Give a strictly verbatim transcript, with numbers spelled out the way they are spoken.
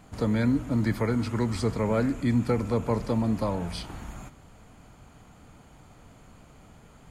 en diferents grups de treball interdepartamentals.